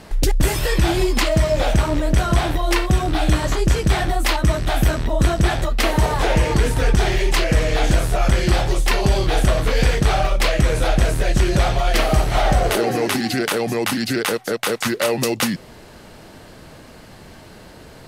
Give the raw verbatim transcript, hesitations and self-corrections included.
Desce D J, aumenta o volume, a gente quer dançar, bota essa porra pra tocar. Ok, mister D J, já sabe o costume, é só vir cá, bangers até sete da manhã. É o meu D J, é o meu D J, é, é, é, é o meu D J.